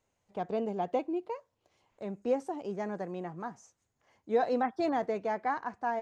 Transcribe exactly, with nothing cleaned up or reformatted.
que aprendes la técnica, empiezas y ya no terminas más. Yo, imagínate que acá hasta